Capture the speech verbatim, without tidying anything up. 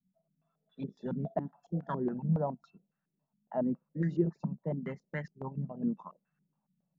Il se répartit dans le monde entier, avec plusieurs centaines d'espèces nommées en Europe.